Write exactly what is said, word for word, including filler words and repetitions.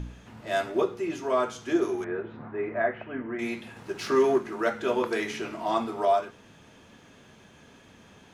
And what these rods do is they actually read the true or direct elevation on the rod.